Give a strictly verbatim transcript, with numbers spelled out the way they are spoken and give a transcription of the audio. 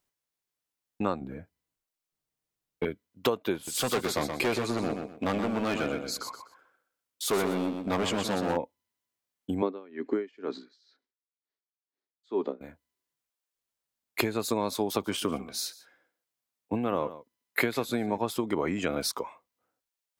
なんで？え、だって佐竹さん警察でも何でもないじゃないですか。それに鍋島さんは未だ行方知らずです。そうだね。警察が捜索しとるんです。ほんなら警察に任せておけばいいじゃないですか。